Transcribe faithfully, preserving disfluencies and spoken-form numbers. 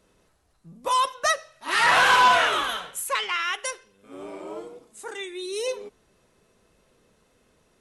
Bombe. Ah! Salade. Oh. Fruits.